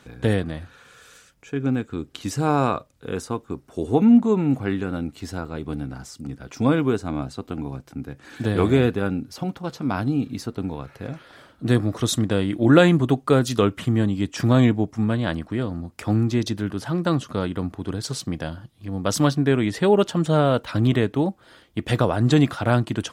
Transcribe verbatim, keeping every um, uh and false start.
네, 네. 최근에 그 기사에서 그 보험금 관련한 기사가 이번에 나왔습니다. 중앙일보에서 아마 썼던 것 같은데 네. 여기에 대한 성토가 참 많이 있었던 것 같아요. 네, 뭐 그렇습니다. 이 온라인 보도까지 넓히면 이게 중앙일보뿐만이 아니고요. 뭐 경제지들도 상당수가 이런 보도를 했었습니다. 이게 뭐 말씀하신 대로 이 세월호 참사 당일에도 이 배가 완전히 가라앉기도